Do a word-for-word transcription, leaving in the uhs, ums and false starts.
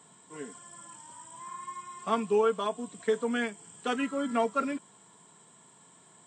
हम दो बापू खेतों में, कभी कोई नौकर नहीं।